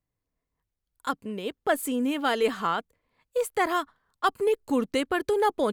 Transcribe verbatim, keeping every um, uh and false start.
اپنے پسینے والے ہاتھ اس طرح اپنے کُرتے پر تو نہ پونچھو۔